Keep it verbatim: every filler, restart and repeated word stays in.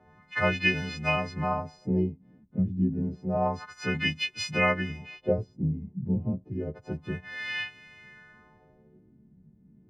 Každý z nás má sny, každý z nás chce byť zdravý, šťastný, bohatý, ak chcete.